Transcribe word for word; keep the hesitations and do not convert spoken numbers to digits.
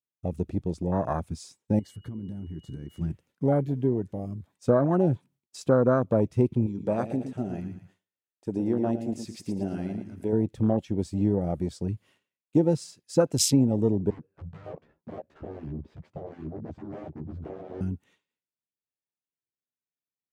of the People's Law Office. Thanks for coming down here today, Flint. Glad to do it, Bob. So I want to start out by taking you back in time to the year nineteen sixty-nine, a very tumultuous year, obviously. Give us, set the scene a little bit about that time in sixty-nine. What was going on?